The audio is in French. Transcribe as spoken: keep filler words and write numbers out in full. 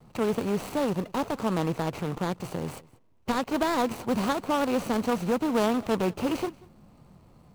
factories that use safe and ethical manufacturing practices. Pack your bags with high-quality essentials you'll be wearing for vacation